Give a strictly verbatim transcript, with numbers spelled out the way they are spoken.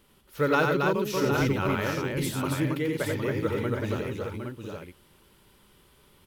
فرلائت شری نارائن اس مسجد کے پہلے برہمن پجاری